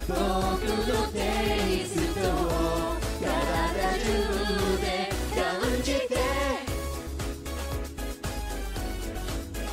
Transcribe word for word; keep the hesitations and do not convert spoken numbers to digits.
僕のテイストを体中で感じて